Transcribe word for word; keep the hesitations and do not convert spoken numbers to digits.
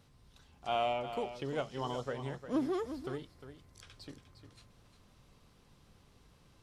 Uh, cool. Here we go. You want to look right in here? Mm-hmm. Three, three, two, two.